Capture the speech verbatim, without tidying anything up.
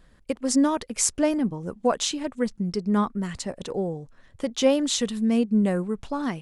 It was not explainable that what she had written did not matter at all, that James should have made no reply.